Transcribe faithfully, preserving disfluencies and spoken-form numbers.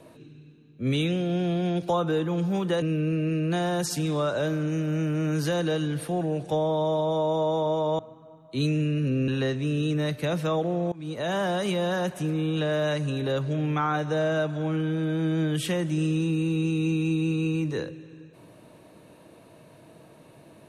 من قبل هدى الناس وأنزل الفرقان إن الذين كفروا بآيات الله لهم عذاب شديد